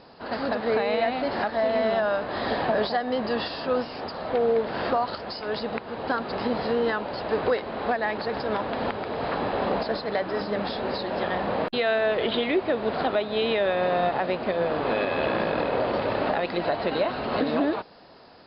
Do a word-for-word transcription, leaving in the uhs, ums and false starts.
Poudré, assez frais, euh, euh, jamais de choses trop fortes. J'ai beaucoup de teintes grisées, un petit peu. Oui, voilà, exactement. Donc ça, c'est la deuxième chose, je dirais. Euh, J'ai lu que vous travaillez euh, avec, euh, avec les ateliers. Mm-hmm.